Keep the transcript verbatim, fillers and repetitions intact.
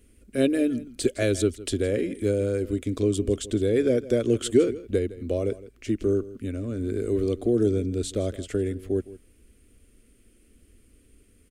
And and to, as of today, uh, if we can close the books today, that, that looks good. They bought it cheaper, you know, over the quarter than the stock is trading for